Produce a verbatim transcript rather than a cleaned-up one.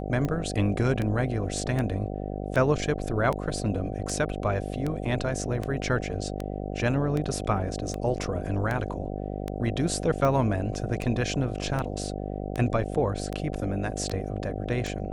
members in good and regular standing, fellowship throughout Christendom except by a few anti-slavery churches, generally despised as ultra and radical, reduce their fellow men to the condition of chattels, and by force keep them in that state of degradation.